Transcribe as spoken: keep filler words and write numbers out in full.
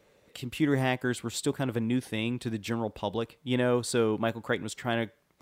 computer hackers were still kind of a new thing to the general public, you know? So Michael Crichton was trying to